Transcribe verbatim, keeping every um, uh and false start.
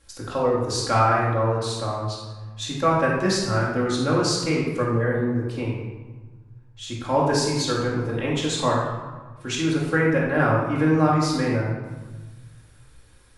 as the color of the sky and all its stars, she thought that this time there was no escape from marrying the king. She called the sea serpent with an anxious heart, for she was afraid that now, even Labismena,